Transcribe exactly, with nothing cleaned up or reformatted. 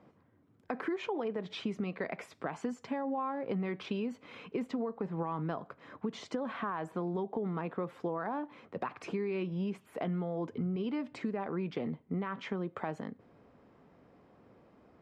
A crucial way that a cheesemaker expresses terroir in their cheese is to work with raw milk, which still has the local microflora, the bacteria, yeasts, and mold native to that region naturally present.